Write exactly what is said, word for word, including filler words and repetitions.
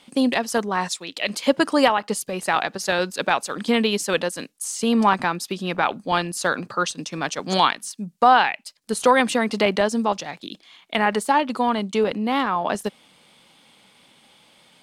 themed episode last week. And typically I like to space out episodes about certain Kennedys so it doesn't seem like I'm speaking about one certain person too much at once. But the story I'm sharing today does involve Jackie. And I decided to go on and do it now as the